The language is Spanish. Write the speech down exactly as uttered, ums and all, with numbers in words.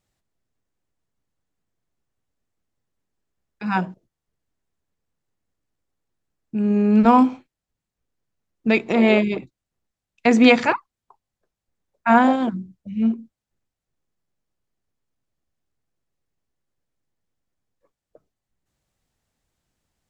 Ajá. Mm, No. De- eh, ¿es vieja? Ah, ujú.